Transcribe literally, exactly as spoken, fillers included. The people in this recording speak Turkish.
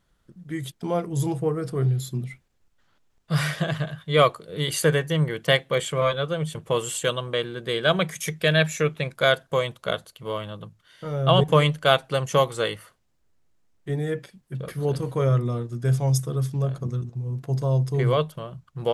Büyük ihtimal uzun forvet oynuyorsundur. Yok işte dediğim gibi tek başıma oynadığım için pozisyonum belli değil ama küçükken hep shooting guard, point guard gibi oynadım. Ha, Ama beni point guardlığım çok zayıf. beni hep Çok pivota zayıf. koyarlardı. Defans tarafında Evet. kalırdım. O pota altı olur. Pivot mu?